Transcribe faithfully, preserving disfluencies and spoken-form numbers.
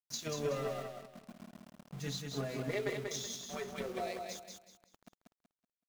to uh, display an image with the light.